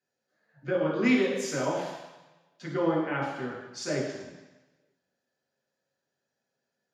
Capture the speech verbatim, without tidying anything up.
that would lead itself to going after Satan.